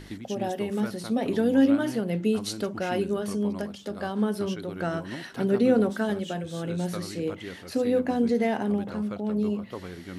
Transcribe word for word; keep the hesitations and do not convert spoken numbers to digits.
来られますし、まあ、いろいろありますよね。ビーチとか、イグアスの滝とか、アマゾンとか、あのリオのカーニバルもありますし、そういう感じであの観光に